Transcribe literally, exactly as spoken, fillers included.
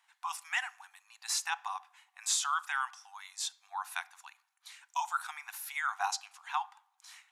Both men and women need to step up and serve their employees more effectively, overcoming the fear of asking for help,